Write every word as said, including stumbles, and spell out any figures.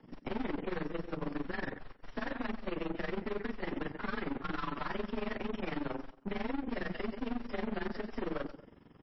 and irresistible dessert. Start by saving thirty-three percent with Prime on all body care and candles. Then get a fifteen cent bunch of tulips.